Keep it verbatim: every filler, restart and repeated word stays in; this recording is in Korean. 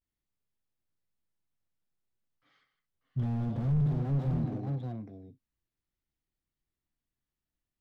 음, 나는 항상 뭐, 항상 뭐,